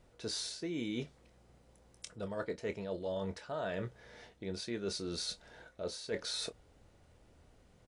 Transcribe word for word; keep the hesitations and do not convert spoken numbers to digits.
to see the market taking a long time. You can see this is a six